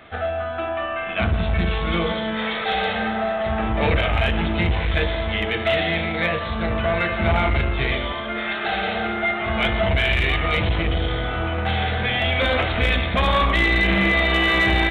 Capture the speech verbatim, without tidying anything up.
Lass dich los, oder halt ich dich fest, gebe mir den Rest und komme klar mit dem, was mir übrig ist. Niemand steht vor mir.